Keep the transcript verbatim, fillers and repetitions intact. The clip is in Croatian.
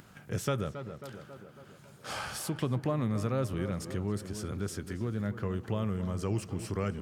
E sada, sukladno planovima za razvoj iranske vojske sedamdesetih godina, kao i planovima za usku suradnju